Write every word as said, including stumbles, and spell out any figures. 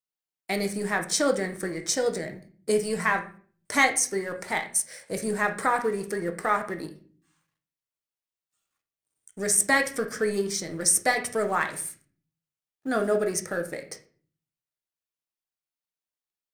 And if you have children, for your children. If you have pets, for your pets. If you have property, for your property. Respect for creation. Respect for life. No, nobody's perfect.